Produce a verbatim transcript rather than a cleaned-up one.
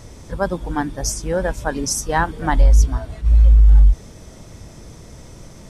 Troba documentació de Felicià Maresme.